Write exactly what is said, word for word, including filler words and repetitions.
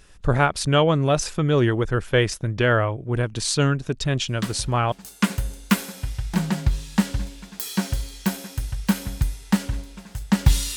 Perhaps no one less familiar with her face than Darrow would have discerned the tension of the smile.